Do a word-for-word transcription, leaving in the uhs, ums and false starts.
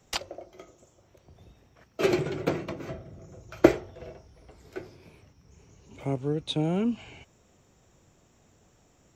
Popper time.